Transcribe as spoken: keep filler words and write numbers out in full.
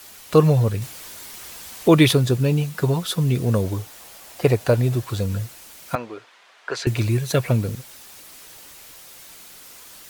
Actor महरै addition जोबनायनि गोबाव समनि उनावबो केरेक्टारनि दुखुजोंनो आंबो गोसो गिलिर जाफ्लांदोंमोन।